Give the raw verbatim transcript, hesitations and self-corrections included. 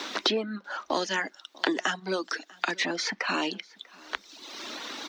Dim oedd ar yn amlwg ar draws y cae.